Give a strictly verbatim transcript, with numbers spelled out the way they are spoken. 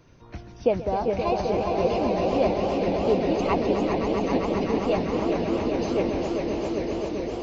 选择开始结束音乐，点击查询查询查询键，显示。